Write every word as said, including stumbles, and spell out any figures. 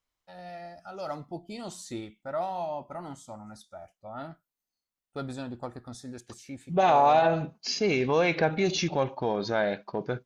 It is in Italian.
Eh, allora, un pochino sì, però, però non sono un esperto, eh. Tu hai bisogno di qualche consiglio specifico? Bah, sì, vorrei capirci qualcosa, ecco, per-